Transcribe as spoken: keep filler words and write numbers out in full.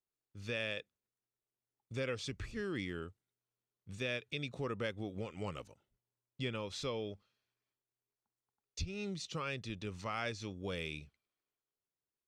that that are superior that any quarterback would want one of them. You know, so teams trying to devise a way